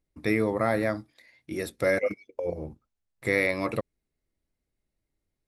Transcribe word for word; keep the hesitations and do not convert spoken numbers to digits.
contigo, Brian, y espero que en otro